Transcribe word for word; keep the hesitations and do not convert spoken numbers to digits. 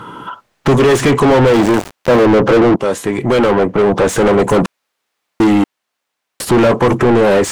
¿Tú crees que como me dices, también me preguntaste, bueno, me preguntaste, no me contaste, si tú la oportunidad de